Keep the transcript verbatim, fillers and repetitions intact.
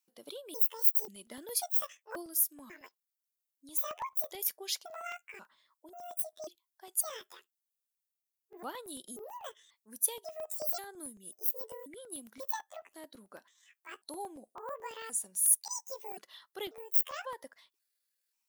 это время из гостиной доносится голос мамы. Не забудьте дать кошке молока, у нее теперь котята. Ваня и Нина вытягивают физиономии и с недоумением глядят друг на друга. Потом оба разом вскрикивают, прыгают с кроваток